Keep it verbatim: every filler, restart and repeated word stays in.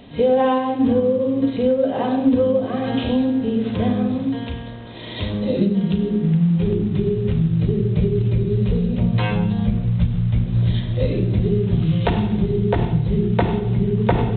Till I know, till I know I can't be found.